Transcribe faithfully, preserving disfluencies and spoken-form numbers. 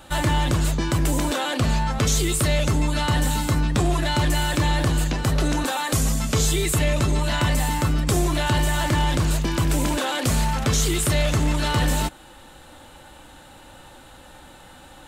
She say ooh la la, ooh la la la la, ooh la la. She say ooh la la, ooh la la la la, ooh la la. She say ooh la la.